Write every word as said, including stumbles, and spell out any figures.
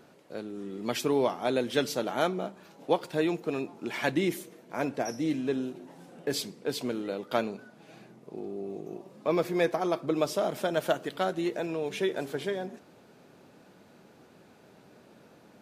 المشروع على الجلسة العامة، وقتها يمكن الحديث عن تعديل للاسم اسم القانون. وأما فيما يتعلق بالمسار فأنا في اعتقادي أنه شيئا فشيئا